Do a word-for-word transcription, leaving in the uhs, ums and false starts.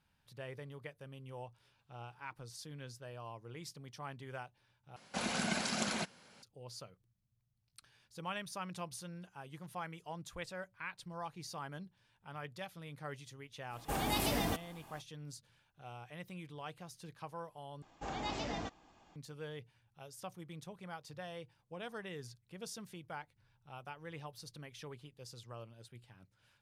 today, then you'll get them in your uh, app as soon as they are released, and we try and do that uh, also. So my name's Simon Thompson. Uh, you can find me on Twitter at Meraki Simon, and I definitely encourage you to reach out. If you have any questions, uh, anything you'd like us to cover on to the uh, stuff we've been talking about today, whatever it is, give us some feedback. Uh, that really helps us to make sure we keep this as relevant as we can.